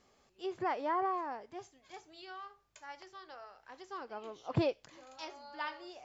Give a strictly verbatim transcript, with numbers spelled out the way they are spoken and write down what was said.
is like ya lah that's that's me lor like I just wanna I just want a government okay as bluntly